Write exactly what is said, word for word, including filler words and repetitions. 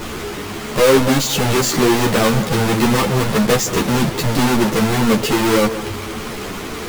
All these changes slow you down and you do not have the best technique to deal with the new material.